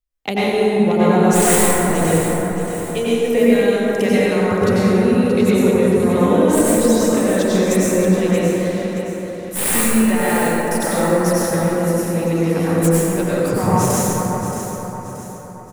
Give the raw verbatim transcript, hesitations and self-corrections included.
anyone else, like, if they're gonna get an opportunity, is it with girls? Just like a choice to like see that Star Wars is maybe happens across